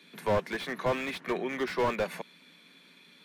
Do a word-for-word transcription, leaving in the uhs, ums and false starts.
Verantwortlichen kommen nicht nur ungeschoren davon,